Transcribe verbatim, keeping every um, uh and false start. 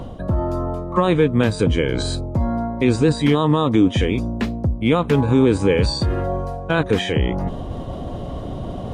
Private messages. Is this Yamaguchi? Yup, and who is this? Akashi.